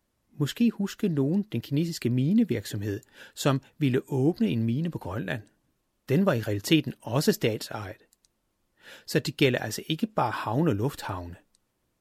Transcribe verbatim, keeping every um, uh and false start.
Måske husker nogen den kinesiske minevirksomhed, som ville åbne en mine på Grønland. Den var i realiteten også statsejet. Så det gælder altså ikke bare havne og lufthavne.